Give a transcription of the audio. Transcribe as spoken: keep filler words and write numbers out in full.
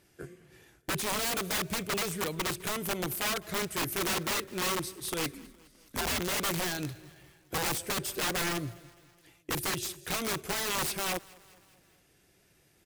which is not of thy people Israel, but is come from a far country for thy great name's sake, and thy mighty hand, and thy stretched out arm. If they come and pray in this house,